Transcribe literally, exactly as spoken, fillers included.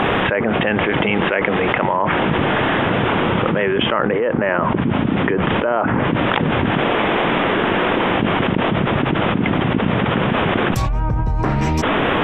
seconds, ten, fifteen seconds, and come off. But maybe they're starting to hit now. Good stuff.